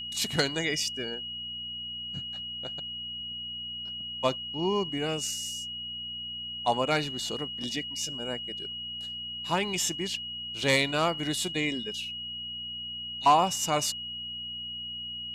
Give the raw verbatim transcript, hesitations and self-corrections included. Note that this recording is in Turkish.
Küçük önüne geçti. Bak bu biraz avaraj bir soru. Bilecek misin merak ediyorum. Hangisi bir R N A virüsü değildir? A. SARS